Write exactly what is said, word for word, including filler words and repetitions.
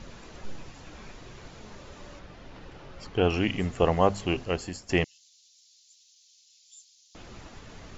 Скажи информацию о системе.